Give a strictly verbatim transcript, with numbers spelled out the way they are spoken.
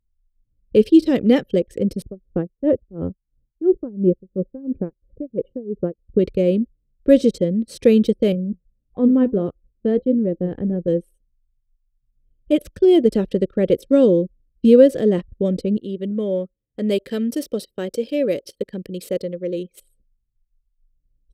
If you type Netflix into Spotify's search bar, you'll find the official soundtrack to hit shows like Squid Game, Bridgerton, Stranger Things, On My Block, Virgin River, and others. It's clear that after the credits roll, viewers are left wanting even more, and they come to Spotify to hear it, the company said in a release.